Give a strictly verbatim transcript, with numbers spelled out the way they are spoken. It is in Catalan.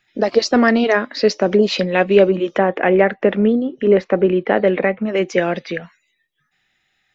D'aquesta manera s'establixen la viabilitat a llarg termini i l'estabilitat del Regne de Geòrgia.